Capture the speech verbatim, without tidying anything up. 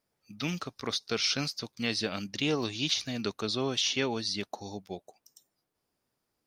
Думка про старшинство князя Андрія логічна і доказова ще ось з якого боку.